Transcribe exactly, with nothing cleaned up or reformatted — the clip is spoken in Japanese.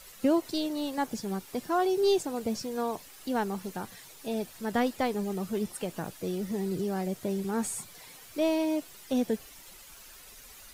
病気になってしまって、代わりにその弟子のイワノフが、えー、まあ、大体のものを振り付けたっていう風に言われています。で、えっと、